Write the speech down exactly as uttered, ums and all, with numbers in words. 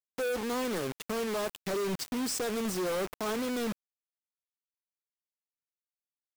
Third niner, turn left heading two seventy, climbing in